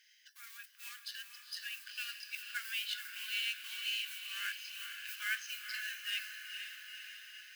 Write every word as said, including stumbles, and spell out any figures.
were reported to include information politically embarrassing to the